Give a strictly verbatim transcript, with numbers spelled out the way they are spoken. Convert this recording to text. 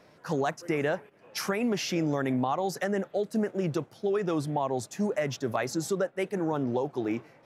collect data, train machine learning models, and then ultimately deploy those models to edge devices so that they can run locally